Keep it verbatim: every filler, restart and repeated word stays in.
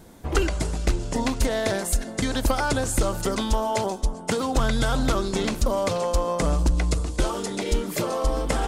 Who cares? You're the finest of them all, the one I'm longing for. Longing for.